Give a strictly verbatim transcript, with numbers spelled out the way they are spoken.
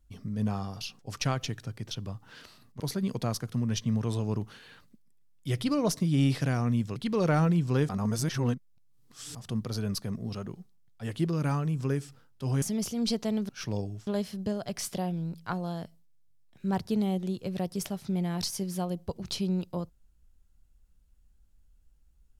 Mynář, Ovčáček taky třeba. Poslední otázka k tomu dnešnímu rozhovoru. Jaký byl vlastně jejich reálný vliv? Jaký byl reálný vliv na Mezišuly v tom prezidentském úřadu? A jaký byl reálný vliv toho? Já si myslím, že ten Šlouv. vliv byl extrémní, ale Martin Nejedlý i Vratislav Mynář si vzali poučení od